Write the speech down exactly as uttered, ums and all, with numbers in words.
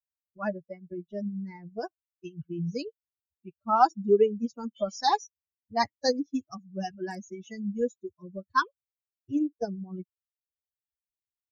Why the temperature never increasing? Because during this one process, latent heat of vaporization used to overcome intermolecular